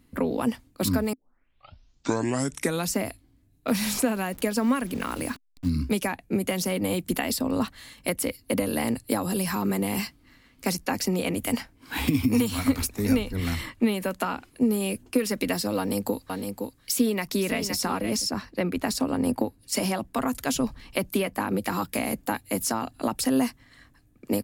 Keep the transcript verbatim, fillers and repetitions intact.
ruoan, koska mm. niin tällä hetkellä se, tällä hetkellä se on marginaalia, mm. mikä, miten se ei pitäisi olla, että se edelleen jauhelihaa menee käsittääkseni eniten. niin, varmasti, joo, niin, kyllä. Niin, tota, niin kyllä se pitäisi olla niin kuin, niin kuin siinä kiireisessä siinä arjessa, sen pitäisi olla niin kuin se helppo ratkaisu, että tietää mitä hakee, että, että saa lapselle niin